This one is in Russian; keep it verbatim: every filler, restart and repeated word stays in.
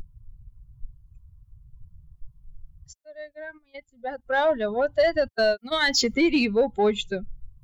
сто грамм я тебе отправлю. Вот этот, ну, а четыре его почту.